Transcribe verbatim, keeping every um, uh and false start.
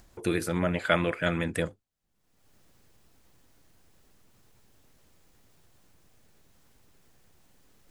Estuviesen manejando realmente.